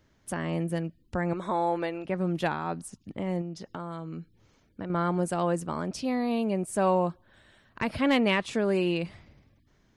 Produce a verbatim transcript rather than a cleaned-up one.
signs and bring them home and give them jobs. And um, my mom was always volunteering. And so I kind of naturally